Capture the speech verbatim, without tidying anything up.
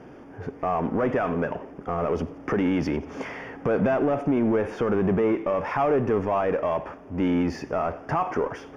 um, right down the middle. Uh, that was pretty easy. But that left me with sort of the debate of how to divide up these uh, top drawers.